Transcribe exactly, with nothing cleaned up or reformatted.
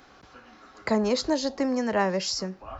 конечно же ты мне нравишься